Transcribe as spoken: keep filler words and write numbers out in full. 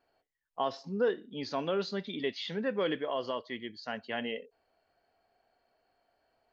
Aslında insanlar arasındaki iletişimi de böyle bir azaltıyor gibi sanki. Yani